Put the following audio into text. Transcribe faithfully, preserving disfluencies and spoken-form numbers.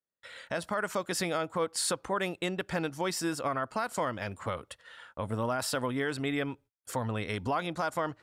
as part of focusing on, quote, supporting independent voices on our platform, end quote. Over the last several years, Medium, formerly a blogging platform,